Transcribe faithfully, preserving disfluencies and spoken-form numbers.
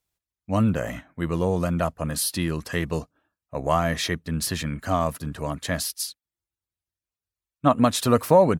One day we will all end up on his steel table, a Y-shaped incision carved into our chests. Not much to look forward